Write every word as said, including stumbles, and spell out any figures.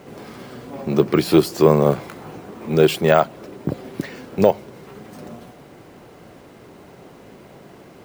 да присъства на днешния акт. Но